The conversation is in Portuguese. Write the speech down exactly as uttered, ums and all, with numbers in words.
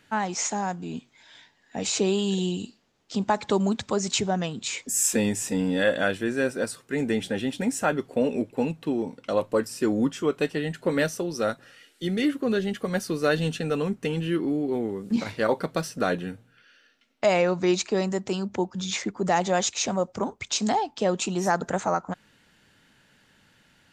sabe? Achei que impactou muito positivamente. Sim, sim. É, às vezes é, é surpreendente, né? A gente nem sabe o, quão- o quanto ela pode ser útil até que a gente começa a usar. E mesmo quando a gente começa a usar, a gente ainda não entende o, o- a real capacidade. É, eu vejo que eu ainda tenho um pouco de dificuldade, eu acho que chama prompt, né? Que é utilizado para falar com